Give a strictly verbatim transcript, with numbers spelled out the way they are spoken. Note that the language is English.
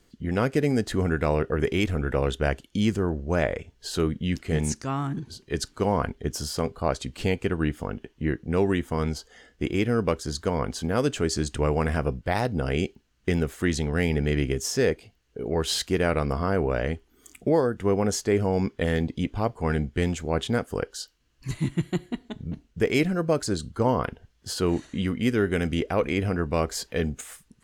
you're not getting the two hundred dollars or the eight hundred dollars back either way. So you can... It's gone. It's gone. It's a sunk cost. You can't get a refund. You're no refunds. The eight hundred bucks is gone. So now the choice is, do I want to have a bad night in the freezing rain and maybe get sick or skid out on the highway? Or do I want to stay home and eat popcorn and binge watch Netflix? The eight hundred bucks is gone. So you're either going to be out eight hundred bucks and f-